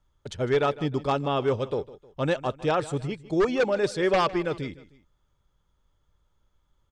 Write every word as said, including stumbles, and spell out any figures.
ઝવેરાતની દુકાનમાં આવ્યો હતો અને અત્યાર સુધી કોઈએ મને સેવા આપી નથી.